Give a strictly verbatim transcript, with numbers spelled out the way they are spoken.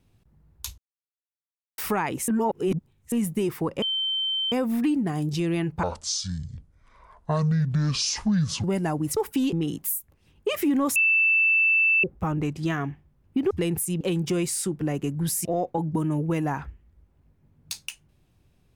Fries. Law is there for every Nigerian party. And it is sweet. Well, with Sophie mates. If you know pounded yam, you know plenty enjoy soup like egusi or ogbono wella.